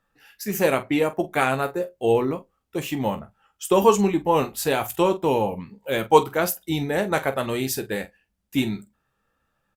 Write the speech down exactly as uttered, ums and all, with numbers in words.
στη θεραπεία που κάνατε όλο το χειμώνα. Στόχος μου λοιπόν σε αυτό το ε, podcast είναι να κατανοήσετε την